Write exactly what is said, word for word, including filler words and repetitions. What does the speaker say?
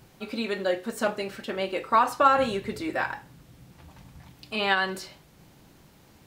You could even like put something for to make it crossbody, you could do that. And